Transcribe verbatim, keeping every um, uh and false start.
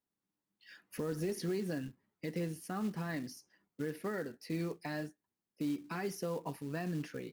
For this reason, it is sometimes referred to as the Isle of Vementry.